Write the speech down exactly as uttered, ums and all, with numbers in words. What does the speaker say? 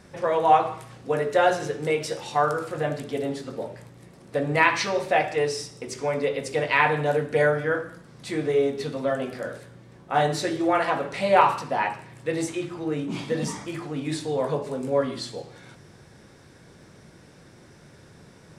Prologue, what it does is it makes it harder for them to get into the book. The natural effect is it's going to it's going to add another barrier to the to the learning curve, uh, and so you want to have a payoff to that that is equally that is equally useful or hopefully more useful.